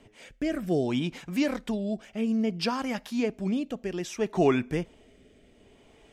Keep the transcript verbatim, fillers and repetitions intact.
Per voi virtù è inneggiare a chi è punito per le sue colpe